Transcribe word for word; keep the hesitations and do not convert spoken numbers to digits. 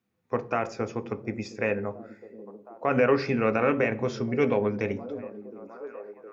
portarselo sotto il pipistrello, quando era uscito dall'albergo subito dopo il delitto.